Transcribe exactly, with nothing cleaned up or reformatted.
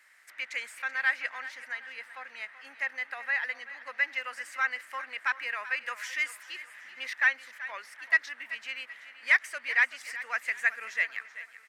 Bezpieczeństwa. Na razie on się znajduje w formie internetowej, ale niedługo będzie rozesłany w formie papierowej do wszystkich mieszkańców Polski, tak żeby wiedzieli, jak sobie radzić w sytuacjach zagrożenia.